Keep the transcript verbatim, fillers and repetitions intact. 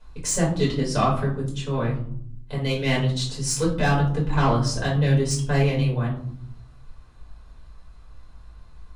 accepted his offer with joy, and they managed to slip out of the palace unnoticed by anyone.